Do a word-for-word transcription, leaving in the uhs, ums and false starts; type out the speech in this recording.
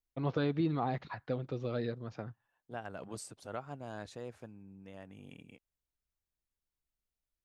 كانوا طيبين معاك حتى وانت صغير مثلا؟ لا لا، بص بصراحة انا شايف ان يعني